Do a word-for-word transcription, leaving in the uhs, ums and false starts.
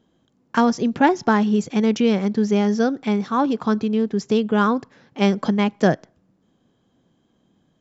I was impressed by his energy and enthusiasm and how he continued to stay grounded and connected